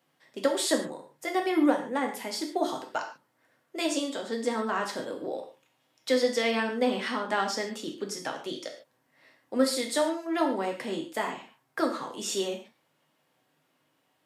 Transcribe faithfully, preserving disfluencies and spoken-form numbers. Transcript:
你懂什么？在那边软烂才是不好的吧？内心总是这样拉扯的我，就是这样内耗到身体不知倒地的。我们始终认为可以再更好一些，